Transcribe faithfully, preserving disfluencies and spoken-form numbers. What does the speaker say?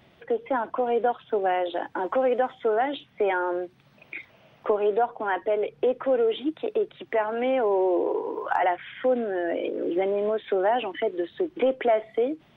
Qu'est-ce que c'est un corridor sauvage? Un corridor sauvage, c'est un corridor qu'on appelle écologique et qui permet au, à la faune et aux animaux sauvages en fait de se déplacer